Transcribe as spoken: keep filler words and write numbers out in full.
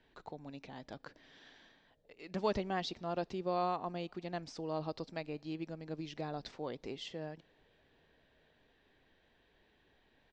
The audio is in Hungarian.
kommunikáltak. De volt egy másik narratíva, amelyik ugye nem szólalhatott meg egy évig, amíg a vizsgálat folyt, és